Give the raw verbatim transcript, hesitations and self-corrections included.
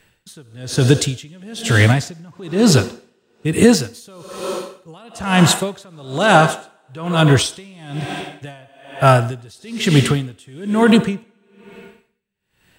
of the teaching of history. And I said, no, it isn't. It isn't. So a lot of times folks on the left don't understand that uh, the distinction between the two, and nor do people.